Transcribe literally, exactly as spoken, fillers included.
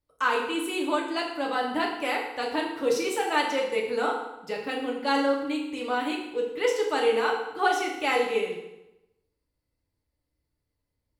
I T C होटलक प्रबंधक केँ तखन खुशी सँ नाचैत देखलहुँ जखन हुनका लोकनिक तिमाहीक उत्कृष्ट परिणाम घोषित कयल गेल।